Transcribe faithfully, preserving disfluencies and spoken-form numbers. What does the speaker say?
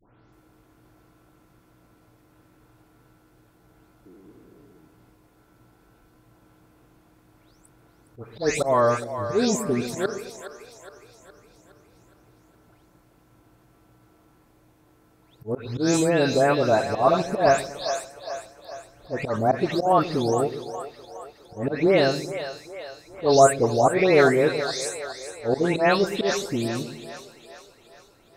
Replace our green booster. Let's zoom in down to that bottom text. Take our magic wand tool, and again, select the white areas, holding down the shift key,